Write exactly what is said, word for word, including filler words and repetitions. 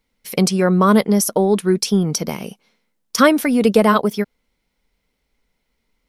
into your monotonous old routine today. Time for you to get out with your